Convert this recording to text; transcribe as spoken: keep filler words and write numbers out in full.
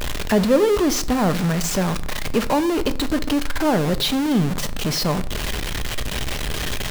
I'd willingly starve myself, if only it would give her what she needs, he thought.